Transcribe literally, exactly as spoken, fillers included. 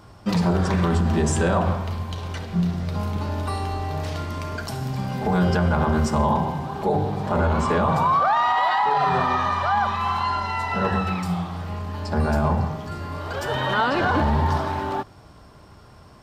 작은 선물 준비했어요. 공연장 나가면서 꼭 받아가세요. 여러분 잘 가요.